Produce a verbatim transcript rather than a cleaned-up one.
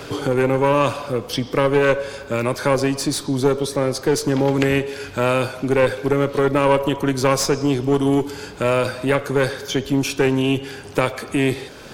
Věnovala přípravě nadcházející schůze Poslanecké sněmovny, kde budeme projednávat několik zásadních bodů, jak ve třetím čtení, tak i